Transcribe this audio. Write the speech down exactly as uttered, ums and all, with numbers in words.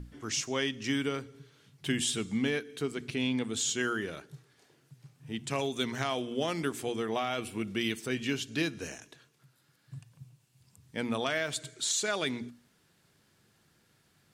persuade Judah to submit to the king of Assyria. He told them how wonderful their lives would be if they just did that. And the last selling